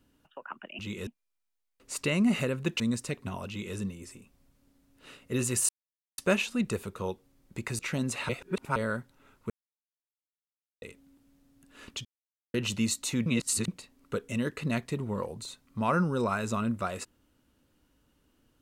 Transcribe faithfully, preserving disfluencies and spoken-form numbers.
company. Staying ahead of the trending technology isn't easy. It is especially difficult because trends have fire with to bridge these two distinct but interconnected worlds. Modern relies on advice